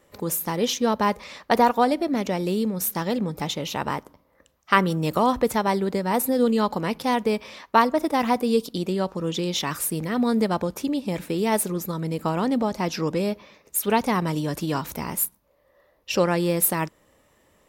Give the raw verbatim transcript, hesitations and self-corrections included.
گسترش یابد و در قالب مجله‌ای مستقل منتشر شود. همین نگاه به تولد وزن دنیا کمک کرده و البته در حد یک ایده یا پروژه شخصی نمانده و با تیمی حرفه‌ای از روزنامه‌نگاران با تجربه صورت عملیاتی یافته است. شورای سر